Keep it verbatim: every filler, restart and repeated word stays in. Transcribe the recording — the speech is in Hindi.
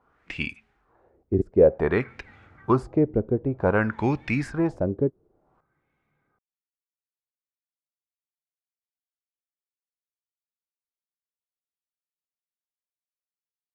थी। इसके अतिरिक्त उसके प्रकटीकरण को तीसरे संकट